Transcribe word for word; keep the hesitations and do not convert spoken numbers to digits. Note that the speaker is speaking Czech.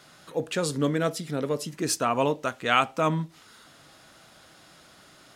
občas v nominacích na dvacítky stávalo, tak já tam